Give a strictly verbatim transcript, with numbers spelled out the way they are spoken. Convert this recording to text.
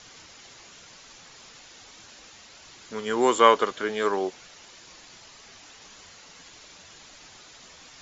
У него завтра тренировка.